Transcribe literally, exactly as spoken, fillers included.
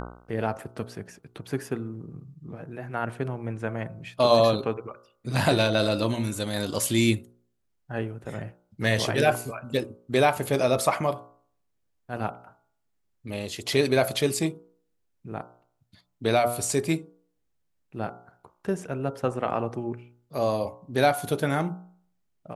بيلعب في التوب ستة، التوب ستة ال- اللي احنا عارفينهم من زمان، مش التوب ستة اه. بتوع دلوقتي. لا لا لا لا، ده هم من زمان الاصليين. ايوه تمام. ماشي، بيلعب وقايلين في دلوقتي. بيلعب في فرقه لابس احمر. لا لا. ماشي، تشيل... بيلعب في تشيلسي. لا بيلعب في السيتي. لا، كنت تسأل لابس ازرق على طول. اه، بيلعب في توتنهام.